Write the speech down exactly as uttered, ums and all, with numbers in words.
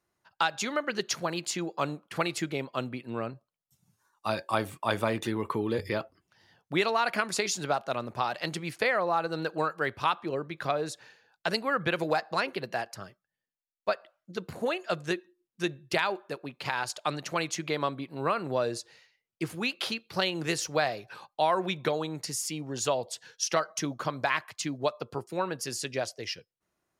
Uh, do you remember the twenty-two, un- twenty-two game unbeaten run? I I've, I vaguely recall it, yeah. We had a lot of conversations about that on the pod. And to be fair, a lot of them that weren't very popular because I think we were a bit of a wet blanket at that time. But the point of the the doubt that we cast on the twenty-two game unbeaten run was, if we keep playing this way, are we going to see results start to come back to what the performances suggest they should?